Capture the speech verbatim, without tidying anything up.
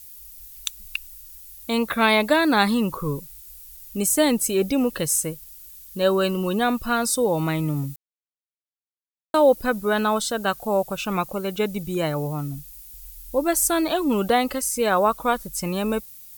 Nkran Ghana ahenkro ni senti edimu kese na ewe animonyam pa nso wo man no mu. Wo pebra na wo hyeda kɔ kɔhwe makoledwa dibia ewo ho no. Wo besan ehunu dan kese a wakora tetenema